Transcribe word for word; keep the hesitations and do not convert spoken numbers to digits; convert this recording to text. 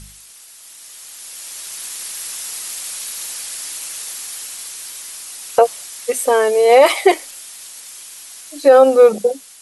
Bir saniye. Şu an durdum.